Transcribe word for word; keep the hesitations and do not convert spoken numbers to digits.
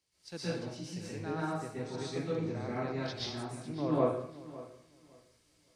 C D dva tisíce jedenáct jako světový zrádě třináctým rok.